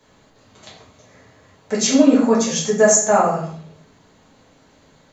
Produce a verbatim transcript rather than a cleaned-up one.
почему не хочешь ты достала